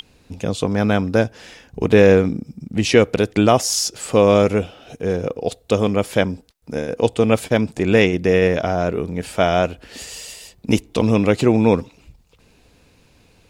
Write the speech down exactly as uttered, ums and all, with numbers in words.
som jag nämnde. Och det, vi köper ett lass för eh, åttahundrafemtio lei. Det är ungefär nittonhundra kronor.